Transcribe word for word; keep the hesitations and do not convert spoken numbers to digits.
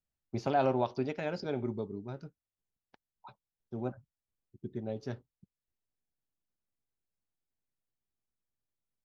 Misalnya alur waktunya kan kadang suka berubah-berubah tuh. Coba ikutin aja.